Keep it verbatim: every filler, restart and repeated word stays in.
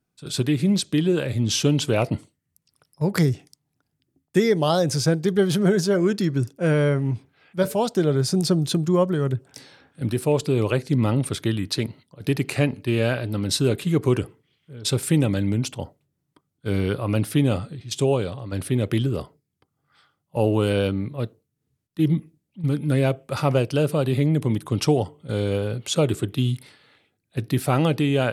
Så, så det er hendes billede af hendes søns verden. Okay. Det er meget interessant. Det bliver vi simpelthen nødt til at uddybe. Øhm, hvad forestiller det, sådan som, som du oplever det? Jamen, det forestiller jo rigtig mange forskellige ting. Og det, det kan, det er, at når man sidder og kigger på det, så finder man mønstre. Øh, og man finder historier, og man finder billeder. Og, øh, og det, når jeg har været glad for, at det er hængende på mit kontor, øh, så er det fordi, at det fanger det, jeg